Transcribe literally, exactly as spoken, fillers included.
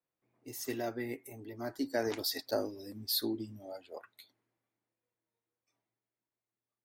Es el ave emblemática de los estados de Misuri y Nueva York.